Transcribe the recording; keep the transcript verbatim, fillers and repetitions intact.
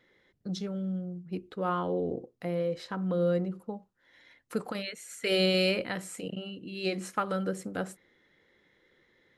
de um ritual é, xamânico. Fui conhecer, assim, e eles falando assim